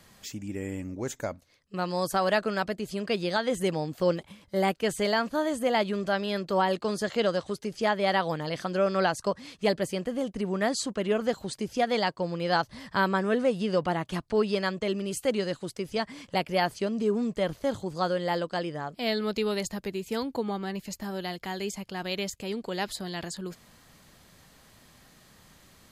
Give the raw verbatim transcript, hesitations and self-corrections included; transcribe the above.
Sirire en Huesca. Vamos ahora con una petición que llega desde Monzón, la que se lanza desde el Ayuntamiento al consejero de Justicia de Aragón, Alejandro Nolasco, y al presidente del Tribunal Superior de Justicia de la Comunidad, a Manuel Bellido, para que apoyen ante el Ministerio de Justicia la creación de un tercer juzgado en la localidad. El motivo de esta petición, como ha manifestado el alcalde Isa Claver, es que hay un colapso en la resolución